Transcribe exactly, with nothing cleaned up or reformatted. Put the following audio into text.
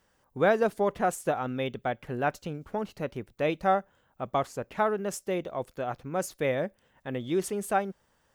Weather forecasts are made by collecting quantitative data about the current state of the atmosphere and using science